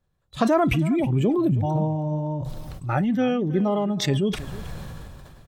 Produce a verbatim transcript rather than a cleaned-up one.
차지하는 비중이 어느 정도 됩니까? 어, 많이들 우리나라는 제조